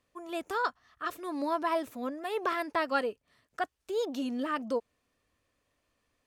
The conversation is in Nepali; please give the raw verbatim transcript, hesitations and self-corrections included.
उनले त आफ्नो मोबाइल फोनमै बान्ता गरे। कति घिनलाग्दो!